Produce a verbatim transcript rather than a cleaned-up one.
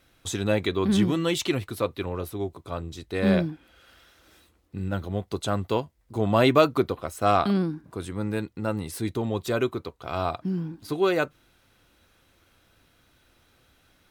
しれないけど、うん、自分の意識の低さっていうのを俺はすごく感じて、うん、なんかもっとちゃんとこうマイバッグとかさ、うん、こう自分で何水筒持ち歩くとか、うん、そこはやっ